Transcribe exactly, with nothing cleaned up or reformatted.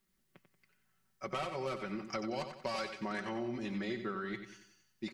About eleven, I walked by to my home in Maybury because